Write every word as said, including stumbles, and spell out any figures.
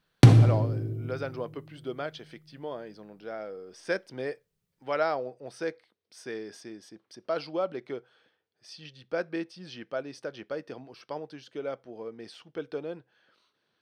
Alors, Lausanne joue un peu plus de matchs, effectivement, hein, ils en ont déjà euh, sept, mais voilà, on, on sait que c'est, c'est, c'est, c'est pas jouable et que si je dis pas de bêtises, j'ai pas les stats, j'ai pas été remo- je suis pas remonté jusque-là pour, euh, mais sous Peltonen,